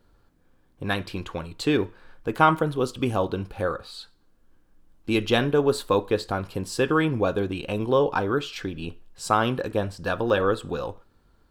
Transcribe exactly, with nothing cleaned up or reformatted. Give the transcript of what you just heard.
In nineteen twenty-two, the conference was to be held in Paris. The agenda was focused on considering whether the Anglo-Irish Treaty, signed against De Valera's will,